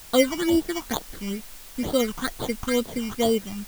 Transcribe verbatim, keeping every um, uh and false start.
Over the knees of the factory, we saw the patch of broad-trees waving,